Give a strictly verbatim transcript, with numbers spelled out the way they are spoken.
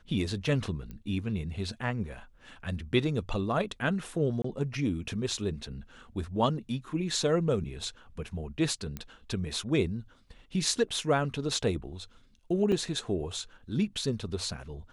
He is a gentleman even in his anger, and bidding a polite and formal adieu to Miss Linton, with one equally ceremonious but more distant to Miss Wynne, he slips round to the stables, orders his horse, leaps into the saddle,